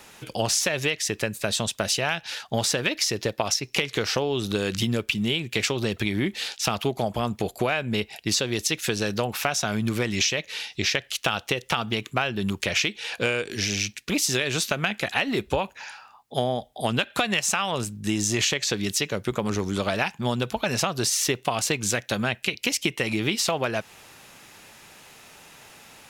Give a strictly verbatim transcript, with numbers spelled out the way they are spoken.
On savait que c'était une station spatiale. On savait qu'il s'était passé quelque chose de, d'inopiné, quelque chose d'imprévu, sans trop comprendre pourquoi, mais les Soviétiques faisaient donc face à un nouvel échec, échec qui tentait tant bien que mal de nous cacher. Euh, je préciserais justement qu'à l'époque, On, on a connaissance des échecs soviétiques, un peu comme je vous le relate, mais on n'a pas connaissance de ce qui s'est passé exactement. Qu'est-ce qui est arrivé? Ça, on va la...